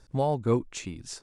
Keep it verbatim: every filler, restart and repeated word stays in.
Small goat cheese.